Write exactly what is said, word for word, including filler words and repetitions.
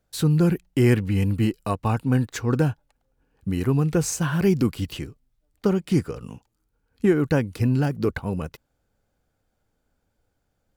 सुन्दर Airbnb apartment छोड्दा मेरो मन त साह्रै दुखी थियो, तर के गर्नु, यो एउटा घिनलाग्दो ठाउँमा थियो।